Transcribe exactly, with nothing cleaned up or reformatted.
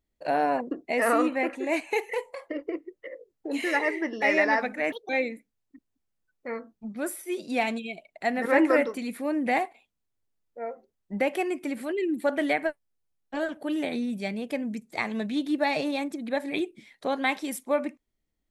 اه اه. اسيبك لا. كنت بحب ال- ايوه انا الالعاب فاكراها دي. كويس. اه. بصي يعني انا زمان فاكره برضو. التليفون ده. اه. ده كان التليفون المفضل لعبه كل عيد. يعني هي كانت بت... يعني لما بيجي بقى ايه، يعني انت بتجيبها في العيد تقعد معاكي اسبوع